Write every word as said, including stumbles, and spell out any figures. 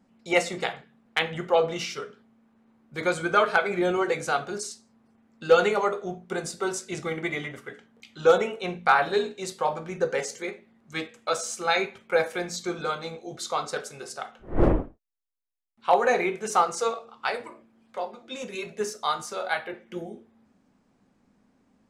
Yes, you can, and you probably should, because without having real world examples, learning about O O P principles is going to be really difficult. Learning in parallel is probably the best way, with a slight preference to learning O O Ps concepts in the start. How would I rate this answer? I would probably rate this answer at a two.